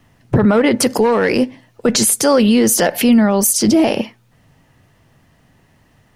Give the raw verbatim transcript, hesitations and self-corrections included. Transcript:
promoted to glory, which is still used at funerals today.